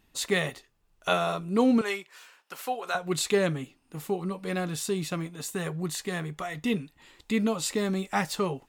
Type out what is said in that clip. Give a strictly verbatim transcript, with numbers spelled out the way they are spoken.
scared. Um, normally, the thought of that would scare me. The thought of not being able to see something that's there would scare me, but it didn't. Did not scare me at all.